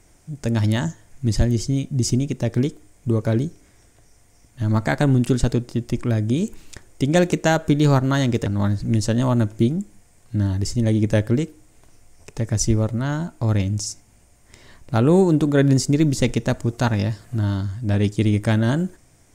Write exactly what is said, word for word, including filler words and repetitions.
tengahnya. Misalnya di sini di sini kita klik dua kali. Nah, maka akan muncul satu titik lagi. Tinggal kita pilih warna yang kita mau. Misalnya warna pink. Nah, di sini lagi kita klik. Kita kasih warna orange. Lalu untuk gradient sendiri bisa kita putar ya. Nah, dari kiri ke kanan.